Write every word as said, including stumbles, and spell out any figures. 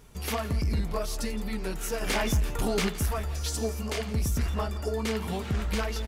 Quali überstehen wie ne Zerreißprobe. Zwei Strophen um mich sieht man ohne Runden gleich.